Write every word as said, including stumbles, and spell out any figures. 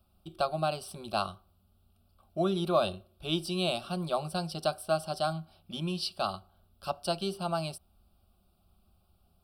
있다고 말했습니다. 올 일월 베이징의 한 영상 제작사 사장 리밍 씨가 갑자기 사망했습니다.